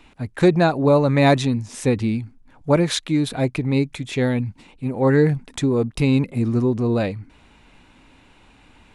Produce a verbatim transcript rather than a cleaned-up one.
I could not well imagine, said he, what excuse I could make to Charon in order to obtain a little delay.